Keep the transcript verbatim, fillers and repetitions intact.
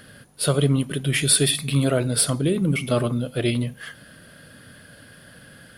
Со времени предыдущей сессии Генеральной Ассамблеи на международной арене